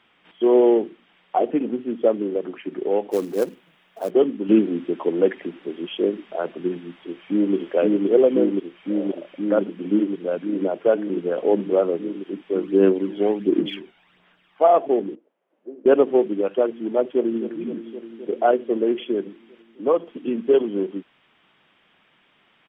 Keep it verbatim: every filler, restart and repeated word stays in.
So I think this is something that we should all condemn. I don't believe it's a collective position. I believe it's a few misguided elements, a few that believe that in attacking their own brothers and sisters, they will resolve the issue. Far from it. Xenophobic attacks will actually increase the isolation, not in terms of